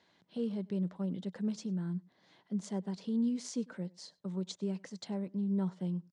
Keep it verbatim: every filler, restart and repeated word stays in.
He had been appointed a committee man, and said that he knew secrets of which the exoteric knew nothing.